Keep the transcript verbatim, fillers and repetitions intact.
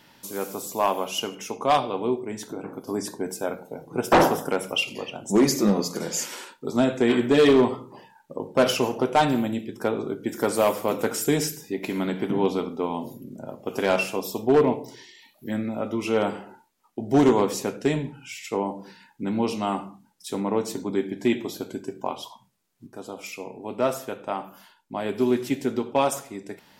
Святослава Шевчука, глави Української греко-католицької церкви. Христос воскрес, ваше блаженство. Воістину воскрес. Ви знаєте, ідею першого питання мені підказав текстист, який мене підвозив до Патріаршого собору. Він дуже обурювався тим, що не можна в цьому році буде піти і посвятити Пасху. Він казав, що вода свята має долетіти до Пасхи і так.